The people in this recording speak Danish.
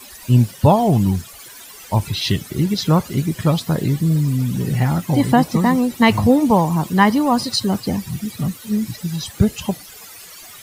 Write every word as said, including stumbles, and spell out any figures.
en borg nu, officielt. Ikke slot, ikke kloster, ikke en herregård. Det er første gang, ikke? Nej, Kronborg har. Nej, det er jo også et slot, ja. Det er et slot. Mm. Det er Spøttrup.